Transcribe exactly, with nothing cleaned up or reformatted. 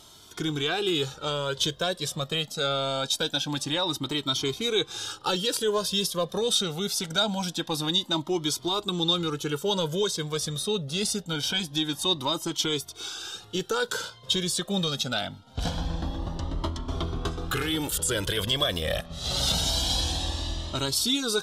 Крым Реалии, э, читать и смотреть, э, читать наши материалы, смотреть наши эфиры. А если у вас есть вопросы, вы всегда можете позвонить нам по бесплатному номеру телефона восемь восемьсот десять ноль шесть девятьсот двадцать шесть. Итак, через секунду начинаем. Крым в центре внимания. Россия